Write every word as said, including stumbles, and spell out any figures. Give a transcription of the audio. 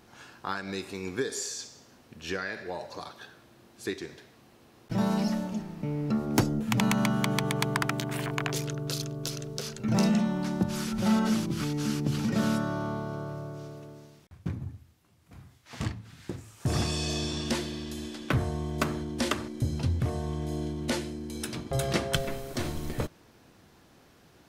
I'm making this giant wall clock. Stay tuned.